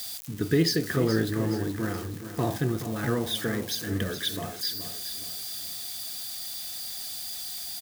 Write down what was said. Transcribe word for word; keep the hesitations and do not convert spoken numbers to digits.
The basic color is normally brown, often with lateral stripes and dark spots.